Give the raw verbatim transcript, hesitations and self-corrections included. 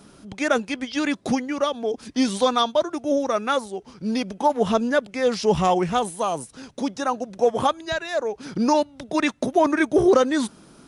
bwira ngo ibyo uri kunyuramo izo ntambara uri guhura nazo nibwo buhamya bw'ejo hawe hazaza kugira ngo ubwo buhamya rero nubwo uri kubona uri guhura n'izo